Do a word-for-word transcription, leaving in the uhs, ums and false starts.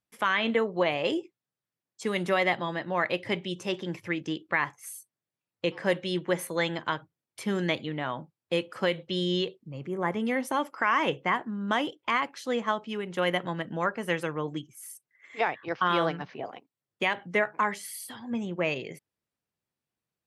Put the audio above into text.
find a way to enjoy that moment more. It could be taking three deep breaths. It could be whistling a tune that you know. It could be maybe letting yourself cry. That might actually help you enjoy that moment more because there's a release. Yeah, you're feeling um, the feeling. Yep. There are so many ways.